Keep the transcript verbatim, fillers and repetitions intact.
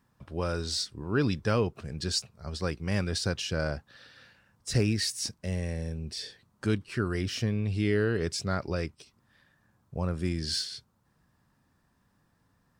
was really dope. And just, I was like, man, there's such uh, taste and good curation here. It's not like one of these